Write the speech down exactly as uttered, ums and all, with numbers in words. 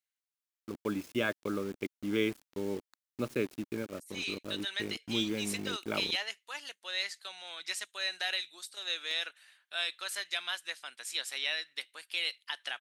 lo policíaco, lo detectivesco. No sé, sí tienes razón. Sí, totalmente. Muy y, bien y siento que ya después le puedes como, ya se pueden dar el gusto de ver uh, cosas ya más de fantasía. O sea, ya después que atrap,